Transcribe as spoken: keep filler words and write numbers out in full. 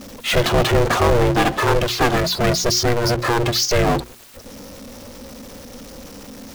She told him calmly that a pound of feathers weighs the same as a pound of steel.